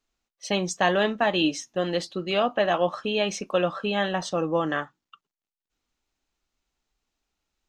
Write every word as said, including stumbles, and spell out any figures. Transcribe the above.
Se instaló en París, donde estudió pedagogía y psicología en la Sorbona.